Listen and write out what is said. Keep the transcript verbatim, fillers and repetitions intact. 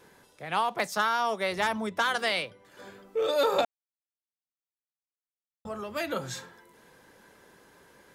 Que no, pesado, que ya es muy tarde. Uh, por lo menos.